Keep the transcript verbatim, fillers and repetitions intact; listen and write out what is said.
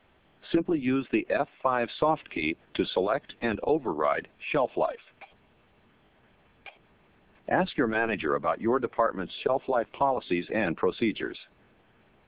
Simply use the F five soft key to select and override shelf life. Ask your manager about your department's shelf life policies and procedures.